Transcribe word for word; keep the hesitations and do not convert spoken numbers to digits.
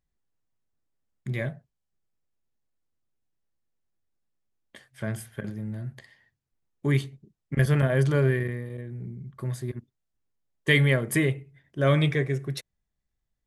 Ya, Franz Ferdinand. Uy, me suena, es la de, ¿cómo se llama? Take Me Out, sí, la única que escuché.